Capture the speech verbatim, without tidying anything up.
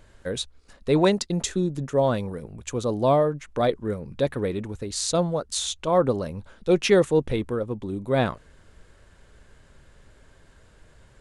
They went into the drawing room, which was a large, bright room decorated with a somewhat startling, though cheerful, paper of a blue ground.